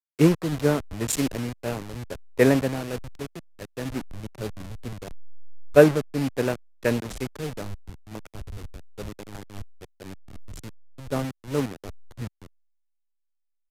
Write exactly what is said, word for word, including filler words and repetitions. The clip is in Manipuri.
ꯏꯪ ꯀꯨꯝꯖꯥ ꯂꯤꯁꯤꯡ ꯑꯅꯤ ꯇꯔꯥꯃꯔꯤꯗ ꯇꯦꯂꯪꯒꯅꯥ ꯂꯦꯖꯤꯁꯂꯦꯇꯤꯚ ꯑꯦꯁꯦꯝꯕ꯭ꯂꯤ ꯃꯤꯈꯜꯒꯤ ꯃꯇꯨꯡꯗ ꯀꯜꯚꯥꯀꯨꯟꯇꯂꯥ ꯆꯟꯗ꯭ꯔꯁꯦꯈꯔ ꯔꯥꯎꯒꯤ ꯃꯈꯥꯗ ꯂꯩꯕ ꯇꯦꯂꯪꯒꯅꯥ ꯔꯥꯁꯇ꯭ꯔꯤꯌꯥ ꯀꯃꯤꯁꯟ ꯑꯁꯤ ꯊꯧꯗꯥꯡ ꯂꯧꯅꯕ